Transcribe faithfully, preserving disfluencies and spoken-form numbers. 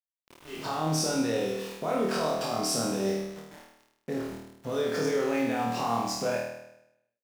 Palm Sunday. Why do we call it Palm Sunday? Well, because they were laying down palms, but